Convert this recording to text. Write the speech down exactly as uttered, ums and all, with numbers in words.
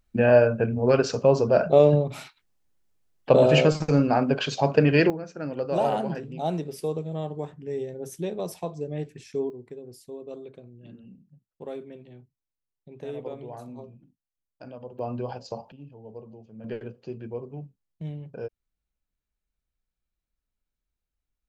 ده ده الموضوع لسه طازه بقى. اه. ف طب ما فيش مثلا عندكش اصحاب تاني غيره مثلا، ولا ده لا اقرب واحد عندي ليك؟ عندي بس هو ده كان أقرب واحد ليا يعني، بس ليا بقى أصحاب زمايل في الشغل وكده، بس هو ده اللي كان يعني مم. قريب مني أوي. أنت انا إيه بقى برضو مين صحابك؟ عندي انا برضو عندي واحد صاحبي، هو برضو في المجال الطبي برضو. مم.